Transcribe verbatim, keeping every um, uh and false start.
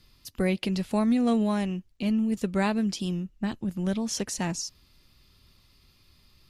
Let's break into Formula One. In with the Brabham team, met with little success.